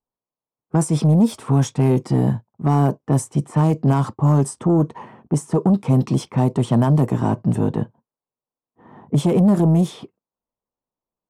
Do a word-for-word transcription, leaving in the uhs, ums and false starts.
Was ich mir nicht vorstellte, war, dass die Zeit nach Pauls Tod bis zur Unkenntlichkeit durcheinander geraten würde. Ich erinnere mich,